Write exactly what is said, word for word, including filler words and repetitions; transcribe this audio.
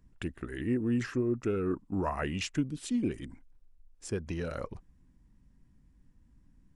Practically, we should uh, rise to the ceiling," said the Earl.